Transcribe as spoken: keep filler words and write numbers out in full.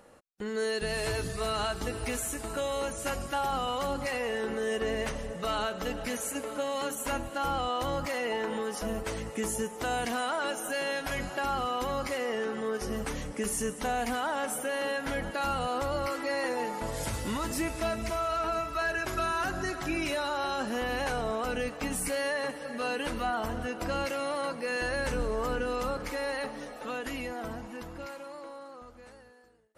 मेरे बाद किसको सताओगे, मेरे बाद किसको सताओगे, मुझे किस तरह से मिटाओगे, मुझे किस तरह से मिटाओगे। मुझको तो बर्बाद किया है और किसे बर्बाद करोगे, रो रो के फरियाद करो।